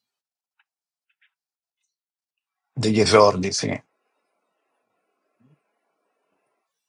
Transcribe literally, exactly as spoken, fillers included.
Degli esordi, sì.